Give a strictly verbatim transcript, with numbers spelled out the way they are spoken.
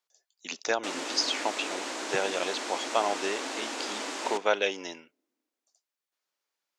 Il termine vice-champion derrière l'espoir finlandais Heikki Kovalainen.